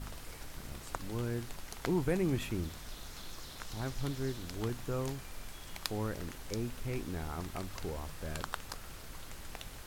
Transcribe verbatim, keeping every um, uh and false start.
Some wood. Ooh, vending machine. five hundred wood though for an A K. Nah, I'm, I'm cool off that.